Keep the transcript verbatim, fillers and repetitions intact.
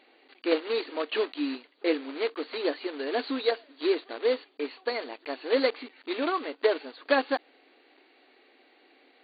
que el mismo Chucky. El muñeco sigue haciendo de las suyas y esta vez está en la casa de Lexi y logró meterse a su casa